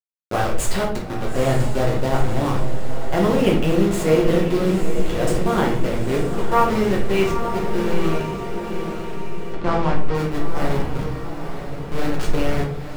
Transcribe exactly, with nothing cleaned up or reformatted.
While it's tough to keep a band together that long, Emily and Amy say they're doing just fine. Thank you. Probably in the basically sound like those who understand